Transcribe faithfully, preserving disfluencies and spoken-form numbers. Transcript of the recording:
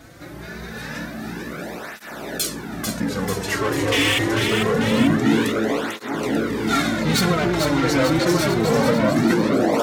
These are little short ones. Usually when I use these, I use